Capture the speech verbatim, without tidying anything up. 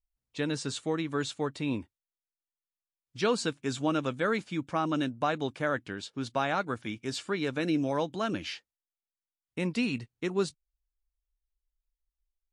Genesis forty verse fourteen. Joseph is one of a very few prominent Bible characters whose biography is free of any moral blemish. Indeed, it was